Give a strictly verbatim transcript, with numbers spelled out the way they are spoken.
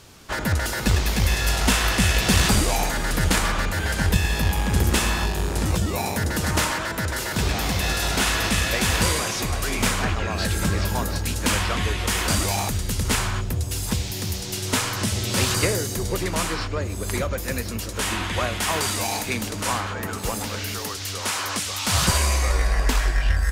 Dared to put him on display with the other denizens of the deep, while thousands came to marvel and wonder.